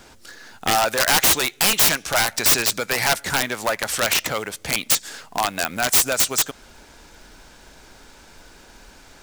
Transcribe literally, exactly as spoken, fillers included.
Uh, they're actually ancient practices, but they have kind of like a fresh coat of paint on them. That's, that's what's going on.